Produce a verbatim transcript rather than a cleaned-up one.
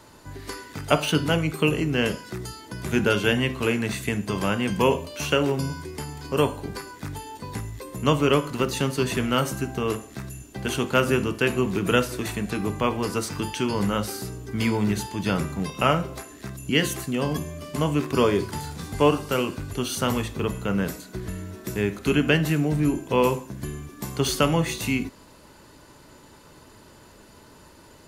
A przed nami kolejne wydarzenie, kolejne świętowanie, bo przełom roku. Nowy rok dwa tysiące osiemnasty to też okazja do tego, by Bractwo Świętego Pawła zaskoczyło nas miłą niespodzianką, a jest nią nowy projekt, portal tożsamość kropka net, który będzie mówił o tożsamości